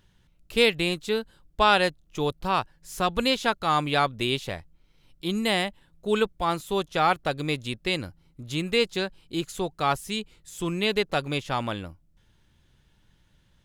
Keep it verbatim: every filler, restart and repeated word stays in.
खेढें च भारत चौथा सभनें शा कामयाब देश ऐ; इ'न्नै कुल पंज सौ चार तगमे जित्ते न, जिं'दे च इक सौ कासी सुन्ने दे तगमे शामल न।